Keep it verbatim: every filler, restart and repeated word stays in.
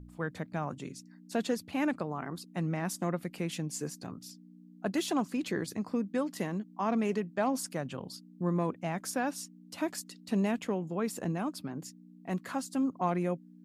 software technologies, such as panic alarms and mass notification systems. Additional features include built-in automated bell schedules, remote access, text-to-natural voice announcements, and custom audio